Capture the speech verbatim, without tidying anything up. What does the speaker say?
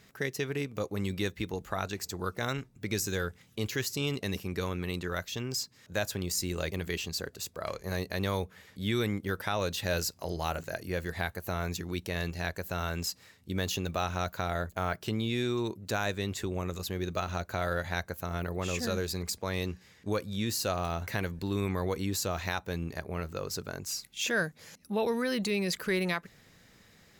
creativity, but when you give people projects to work on because they're interesting and they can go in many directions, that's when you see like innovation start to sprout. And I, I know you and your college has a lot of that. You have your hackathons, your weekend hackathons. You mentioned the Baja Car. Uh, can you dive into one of those, maybe the Baja Car or hackathon or one of sure. those others, and explain what you saw kind of bloom or what you saw happen at one of those events? Sure. What we're really doing is creating opportunities